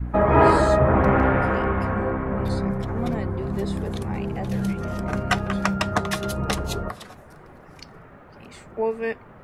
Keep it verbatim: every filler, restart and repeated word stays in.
I'm gonna do this with my other hand. Okay, swerve it.